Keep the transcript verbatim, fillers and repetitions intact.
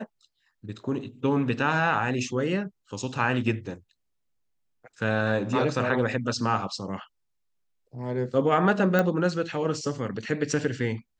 بتكون التون بتاعها عالي شويه، فصوتها عالي جدا. فدي اكتر عارفها حاجه اه. بحب اسمعها بصراحه. عارف. طب وعامه بقى، بمناسبه حوار السفر، بتحب تسافر فين؟